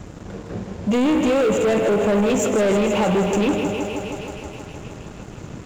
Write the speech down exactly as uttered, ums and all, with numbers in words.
Do you deal with them openly, squarely, publicly?